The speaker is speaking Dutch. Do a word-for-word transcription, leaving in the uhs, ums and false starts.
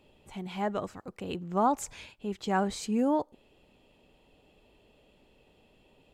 hen hebben over, oké, okay, wat heeft jouw ziel